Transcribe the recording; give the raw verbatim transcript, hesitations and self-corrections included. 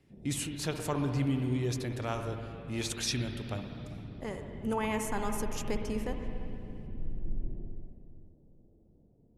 Isso, de certa forma, diminui esta entrada e este crescimento do P A N? Uh, não é essa a nossa perspectiva.